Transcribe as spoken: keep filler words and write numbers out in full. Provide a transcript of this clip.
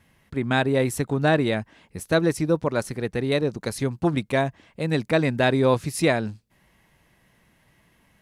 primaria y secundaria, establecido por la Secretaría de Educación Pública en el calendario oficial.